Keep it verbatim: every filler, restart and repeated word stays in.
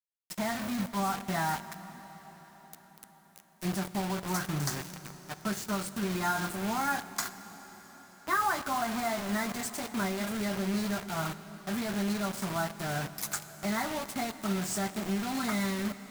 can be brought back into forward working position. I push those three out of the warrant. Now I go ahead and I just take my every other needle, uh, every other needle selector, and I will take from the second needle in